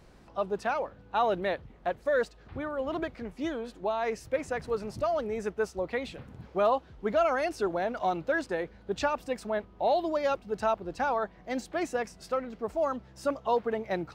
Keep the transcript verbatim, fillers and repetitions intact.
of the tower. I'll admit, at first, we were a little bit confused why SpaceX was installing these at this location. Well, we got our answer when, on Thursday, the chopsticks went all the way up to the top of the tower and SpaceX started to perform some opening and